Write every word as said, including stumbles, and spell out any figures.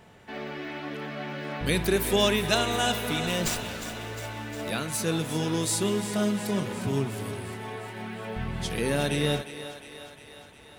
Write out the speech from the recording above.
Mentre fuori dalla finestra pianse al volo soltanto la polvere, c'è aria